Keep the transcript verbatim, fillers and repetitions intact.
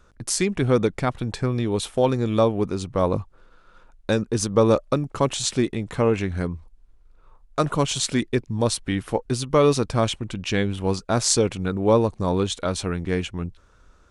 It seemed to her that Captain Tilney was falling in love with Isabella, and Isabella unconsciously encouraging him. Unconsciously it must be, for Isabella's attachment to James was as certain and well acknowledged as her engagement.